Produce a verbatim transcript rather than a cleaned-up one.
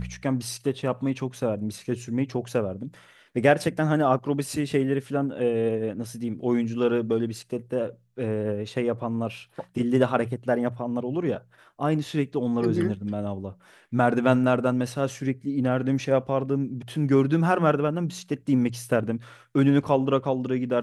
küçükken bisiklet şey yapmayı çok severdim. Bisiklet sürmeyi çok severdim. Ve gerçekten hani akrobasi şeyleri falan e, nasıl diyeyim oyuncuları böyle bisiklette e, şey yapanlar dilli de hareketler yapanlar olur ya. Aynı sürekli onlara Hı hı. özenirdim ben abla. Merdivenlerden mesela sürekli inerdim şey yapardım. Bütün gördüğüm her merdivenden bisikletle inmek isterdim. Önünü kaldıra kaldıra gider.